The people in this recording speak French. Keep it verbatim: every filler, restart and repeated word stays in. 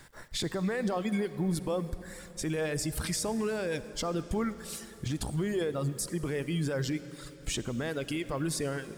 J'étais comme, man, j'ai envie de lire Goosebumps. C'est le, ces frissons, là, Chair de poule. Je l'ai trouvé dans une petite librairie usagée. Puis j'étais comme, man, ok. Puis en plus, c'est un,